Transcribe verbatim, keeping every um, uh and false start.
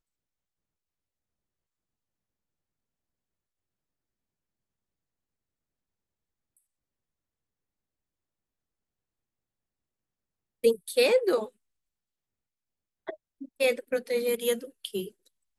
Brinquedo? Brinquedo protegeria do quê?